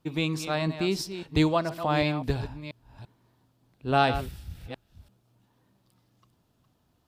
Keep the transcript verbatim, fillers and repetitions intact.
living scientists, they want to find life.